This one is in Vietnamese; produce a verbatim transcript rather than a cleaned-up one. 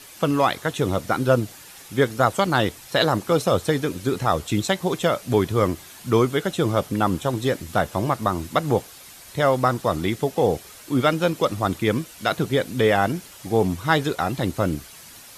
phân loại các trường hợp giãn dân. Việc rà soát này sẽ làm cơ sở xây dựng dự thảo chính sách hỗ trợ bồi thường đối với các trường hợp nằm trong diện giải phóng mặt bằng bắt buộc. Theo Ban Quản lý phố cổ, Ủy ban nhân dân quận Hoàn Kiếm đã thực hiện đề án gồm hai dự án thành phần.